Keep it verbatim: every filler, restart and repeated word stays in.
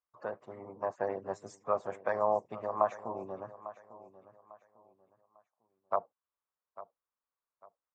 Portanto, nessa, nessas situações pegam a opinião masculina, né? Tá,